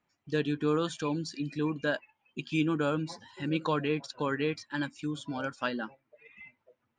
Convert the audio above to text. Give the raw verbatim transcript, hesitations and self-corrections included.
The deuterostomes include the echinoderms, hemichordates, chordates, and a few smaller phyla.